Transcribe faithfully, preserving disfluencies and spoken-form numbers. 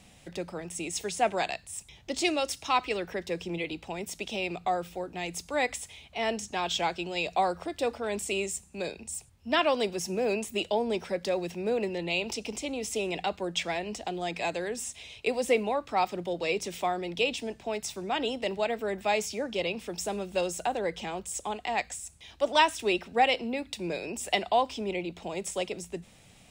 cryptocurrencies for subreddits. The two most popular crypto community points became our Fortnite's bricks and, not shockingly, our cryptocurrency's moons. Not only was Moons the only crypto with Moon in the name to continue seeing an upward trend, unlike others, it was a more profitable way to farm engagement points for money than whatever advice you're getting from some of those other accounts on X. But last week, Reddit nuked Moons and all community points like it was the